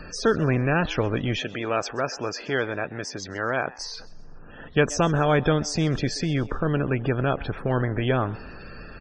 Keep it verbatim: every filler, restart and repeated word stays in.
Certainly natural that you should be less restless here than at Missus Murette's. Yet somehow I don't seem to see you permanently given up to forming the young.